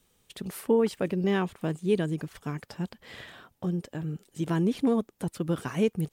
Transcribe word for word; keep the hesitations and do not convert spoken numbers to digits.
und furchtbar genervt, weil jeder sie gefragt hat. Und ähm, sie war nicht nur dazu bereit, mir